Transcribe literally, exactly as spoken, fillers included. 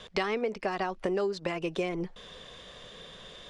Diamond got out the nosebag again.